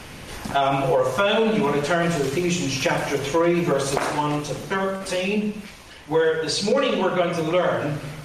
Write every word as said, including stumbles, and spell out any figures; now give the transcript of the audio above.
um, or a phone, you want to turn to Ephesians chapter three, verses one to thirteen, where this morning we're going to learn